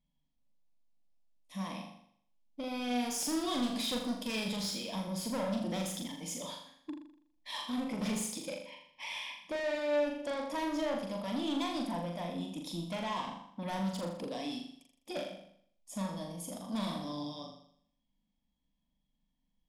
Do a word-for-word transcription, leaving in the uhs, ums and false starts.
はい。で、すごい肉食系女子、あの、すごいお肉大好きなんですよ。お肉大好きで。で、えっと、誕生日とかに何食べたいって聞いたら、もうラムチョップがいいって言って、そうなんですよ。まあ、あの、